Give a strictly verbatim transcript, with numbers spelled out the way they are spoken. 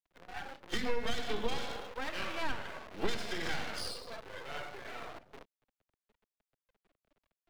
He will write the what? Westinghouse. Westinghouse.